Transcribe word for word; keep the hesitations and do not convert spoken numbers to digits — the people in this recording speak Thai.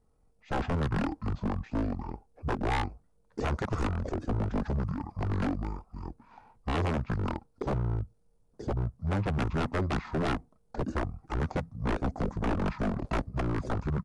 โซเชียลมีเดียอินฟลูเอนเซอร์นะเขาบอกว่าความคิดเห็นของคนบนโซเชียลมีเดียมันเยอะมากนะครับแล้วจริงๆเนี่ยคนคนไม่จำเป็นที่จะต้องไปช่วยทุกคนอันนี้ก็ไม่ค่อยถูกที่จะไม่ช่วยหรอกครับมันมีคนที่